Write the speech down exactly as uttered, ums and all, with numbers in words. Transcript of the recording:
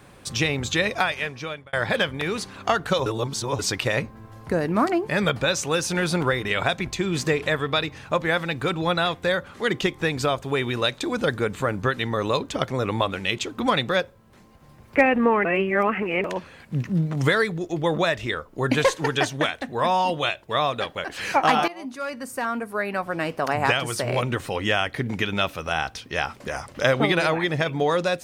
James J. I am joined by our head of news, our co-host, K. Good morning. And the best listeners in radio. Happy Tuesday, everybody. Hope you're having a good one out there. We're going to kick things off the way we like to with our good friend Brittany Merlot, talking a little Mother Nature. Good morning, Britt. Good morning. You're all handle. Very, we're wet here. We're just, we're just wet. We're all wet. We're all no wet. Uh, I did enjoy the sound of rain overnight, though. I have to say that was wonderful. Yeah, I couldn't get enough of that. Yeah, yeah. Uh, we gonna, are we gonna have more of that